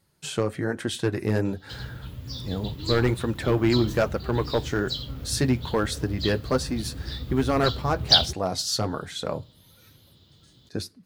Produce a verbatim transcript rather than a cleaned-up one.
So if you're interested in, you know, learning from Toby, we've got the Permaculture City course that he did. Plus, he's he was on our podcast last summer. So just